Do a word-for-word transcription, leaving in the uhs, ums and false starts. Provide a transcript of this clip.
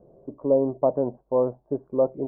to claim patents for syslog